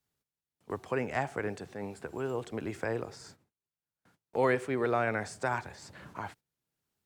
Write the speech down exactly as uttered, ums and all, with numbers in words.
We're putting effort into things that will ultimately fail us. Or if we rely on our status, our